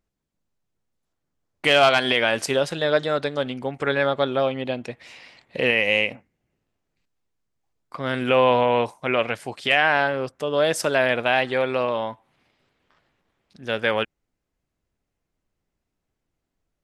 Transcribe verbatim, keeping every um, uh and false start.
Que lo hagan legal. Si lo hacen legal, yo no tengo ningún problema con los inmigrantes. Eh, con los, con los refugiados, todo eso, la verdad, yo lo, lo devolví.